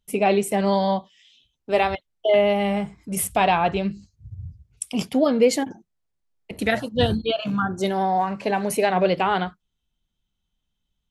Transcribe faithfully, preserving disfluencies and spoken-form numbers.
musicali siano veramente disparati. Il tuo invece? E ti piace genere, immagino, anche la musica napoletana.